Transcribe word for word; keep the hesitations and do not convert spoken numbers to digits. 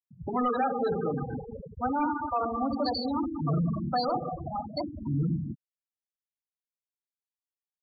¿Cómo logras esto? Bueno, con mucha oración, con fuego, ¿no?